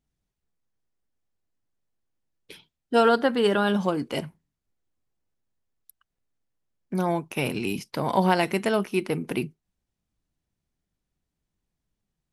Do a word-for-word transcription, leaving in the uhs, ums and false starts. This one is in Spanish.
Solo te pidieron el holter. No, ok, listo. Ojalá que te lo quiten, Pri.